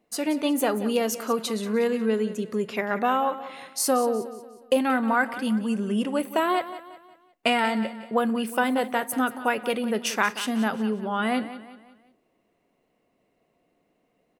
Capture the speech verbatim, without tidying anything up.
certain things that we as coaches really, really deeply care about. So in our marketing, we lead with that. And when we find that that's not quite getting the traction that we want,